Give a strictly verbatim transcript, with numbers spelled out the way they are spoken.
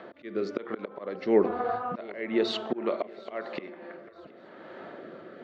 کې د زده کړې لپاره جوړ د آیډیا سکول اف آرټ کې